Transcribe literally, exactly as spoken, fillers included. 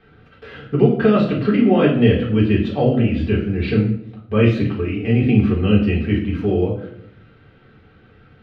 The book cast a pretty wide net with its oldies definition, basically anything from nineteen fifty-four,